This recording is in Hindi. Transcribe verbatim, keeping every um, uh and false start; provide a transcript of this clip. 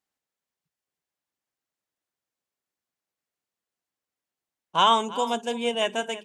हाँ, उनको मतलब ये रहता था कि